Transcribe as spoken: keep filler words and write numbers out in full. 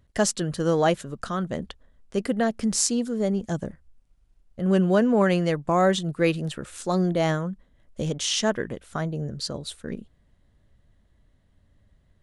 Accustomed to the life of a convent, they could not conceive of any other. And when one morning their bars and gratings were flung down, they had shuddered at finding themselves free.